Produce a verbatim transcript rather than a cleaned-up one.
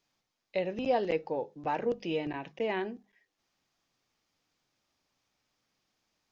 Erdialdeko barrutien artean,